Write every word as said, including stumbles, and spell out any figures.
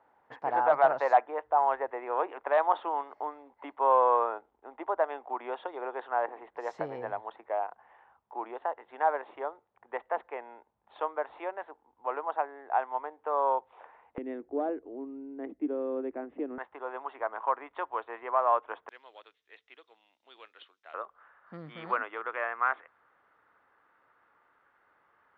Pues para otra parcela, aquí estamos, ya te digo, hoy traemos un, un tipo un tipo también curioso, yo creo que es una de esas historias sí. también de la música curiosa, es una versión de estas que son versiones, volvemos al, al momento en el cual un estilo de canción, un estilo de música, mejor dicho, pues es llevado a otro extremo o a otro estilo con muy buen resultado. Uh-huh. Y bueno, yo creo que además